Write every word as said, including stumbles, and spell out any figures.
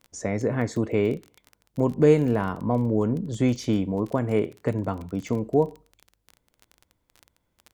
xé giữa hai xu thế. Một bên là mong muốn duy trì mối quan hệ cân bằng với Trung Quốc.